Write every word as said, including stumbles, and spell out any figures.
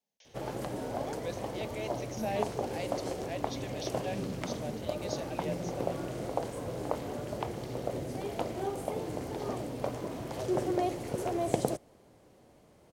Wir müssen ehrgeizig sein, ein, eine Stimme stärken, strategische Allianzen haben. Für mich, für mich ist das